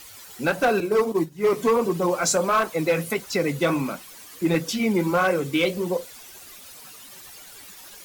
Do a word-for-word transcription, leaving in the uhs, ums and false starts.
natal lewru jeyotondu dow asaman e nder feccere jamma ina tiimi maayo deejngo